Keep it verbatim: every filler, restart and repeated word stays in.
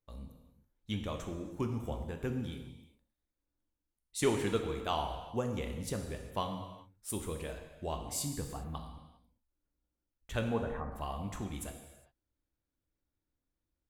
映照出昏黄的灯影。锈蚀的轨道蜿蜒向远方，诉说着往昔的繁忙。沉默的厂房矗立在